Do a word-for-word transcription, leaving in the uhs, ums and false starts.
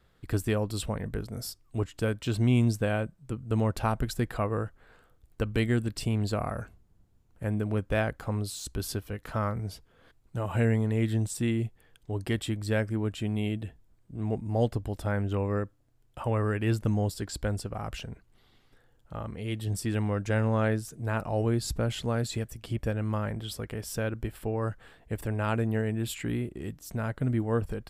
because they all just want your business, which that just means that the, the more topics they cover, the bigger the teams are. And then with that comes specific cons. Now, hiring an agency will get you exactly what you need m- multiple times over. However, it is the most expensive option. Um, agencies are more generalized, not always specialized. You have to keep that in mind. Just like I said before, if they're not in your industry, it's not going to be worth it